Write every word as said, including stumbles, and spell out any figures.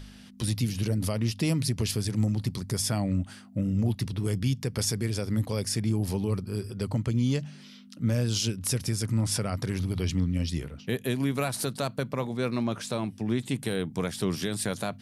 positivos durante vários tempos e depois fazer uma multiplicação, um múltiplo do EBITDA para saber exatamente qual é que seria o valor de, da companhia, mas de certeza que não será três vírgula dois mil milhões de euros. Livrar-se da TAP é para o Governo uma questão política, por esta urgência? A TAP